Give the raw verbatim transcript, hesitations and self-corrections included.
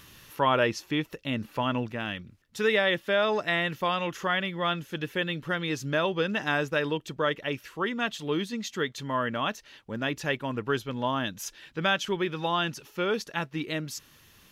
Friday's fifth and final game. To the A F L and final training run for defending premiers Melbourne as they look to break a three-match losing streak tomorrow night when they take on the Brisbane Lions. The match will be the Lions' first at the M C